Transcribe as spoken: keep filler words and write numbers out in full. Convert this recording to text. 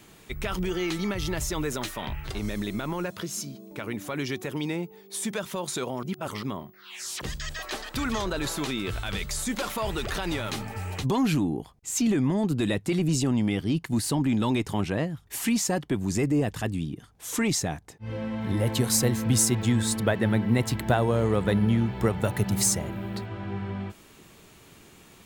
Carburer l'imagination des enfants. Et même les mamans l'apprécient. Car une fois le jeu terminé, Superfort se rend librement. Tout le monde a le sourire avec Superfort de Cranium. Bonjour. Si le monde de la télévision numérique vous semble une langue étrangère, FreeSat peut vous aider à traduire. FreeSat. Let yourself be seduced by the magnetic power of a new provocative scent.